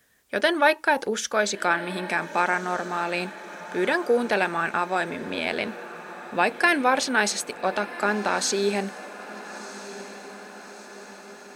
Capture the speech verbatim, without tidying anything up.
Joten vaikka et uskoisikaan mihinkään paranormaaliin, pyydän kuuntelemaan avoimin mielin. Vaikka en varsinaisesti ota kantaa siihen,